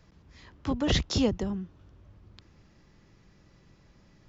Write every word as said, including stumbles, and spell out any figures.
по башке дам